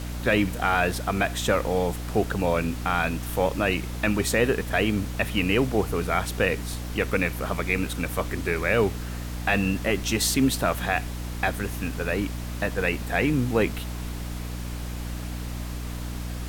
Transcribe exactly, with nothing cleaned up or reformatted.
described as a mixture of Pokemon and Fortnite, and we said at the time, if you nail both those aspects, you're going to have a game that's going to fucking do well. And it just seems to have hit everything at the right at the right time. Like,